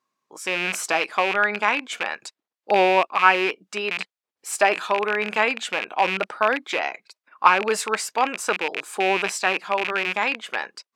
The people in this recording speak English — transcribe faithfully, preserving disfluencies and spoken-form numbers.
in stakeholder engagement, or I did stakeholder engagement on the project. I was responsible for the stakeholder engagement.